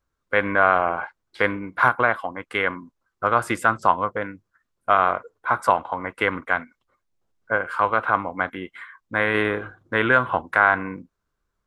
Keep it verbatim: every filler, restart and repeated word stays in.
เป็นเอ่อเป็นภาคแรกของในเกมแล้วก็ซีซั่นสองก็เป็นเอ่อภาคสองของในเกมเหมือนกันเออเขาก็ทำออกมาดีในในเรื่องของการ